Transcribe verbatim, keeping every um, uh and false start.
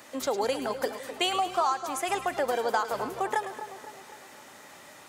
என்ற ஒரே நோக்கில் திமுக ஆட்சி செயல்பட்டு வருவதாகவும் குற்றம்